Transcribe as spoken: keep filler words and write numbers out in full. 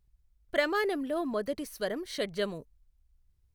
ప్రమాణంలో మొదటి స్వరం షడ్జము.